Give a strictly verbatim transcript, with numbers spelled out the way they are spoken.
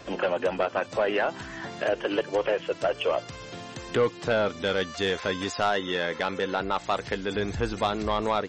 ከመገንባት አኳያ ትልቅ ቦታ ይሰጣቸዋል። ዶክተር ደረጀ ፈይሳ የጋምቤላና አፋር ክልልን ህዝብ አኗኗር